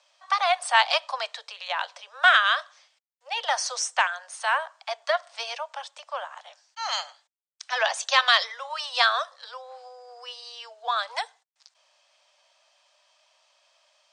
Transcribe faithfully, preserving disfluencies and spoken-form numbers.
L'apparenza è come tutti gli altri, ma nella sostanza è davvero particolare. Mm. Allora, si chiama Luoyang, Luoyang.